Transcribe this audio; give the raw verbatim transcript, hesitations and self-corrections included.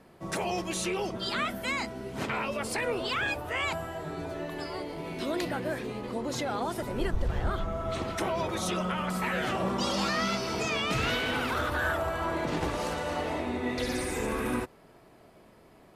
勝負しよう。イエス。合わせる。イエス。とにかく拳を合わせてみるってばよ。拳を合わせる。イエス。